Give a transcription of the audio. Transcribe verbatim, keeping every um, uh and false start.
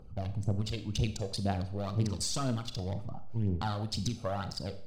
banking stuff, which he, which he talks about as well. He's got so much to offer, mm. uh, which he did for us. So